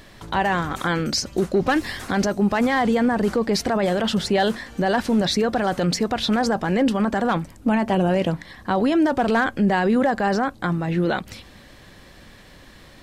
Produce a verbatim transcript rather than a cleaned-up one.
ara ens ocupen. Ens acompanya Ariadna Rico, que és treballadora social de la Fundació per a l'Atenció a Persones Dependents. Bona tarda. Bona tarda, Vero. Avui hem de parlar de viure a casa amb ajuda.